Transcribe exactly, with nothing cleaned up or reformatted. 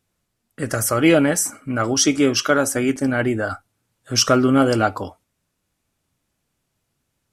Eta zorionez, nagusiki euskaraz egiten ari da, euskalduna delako.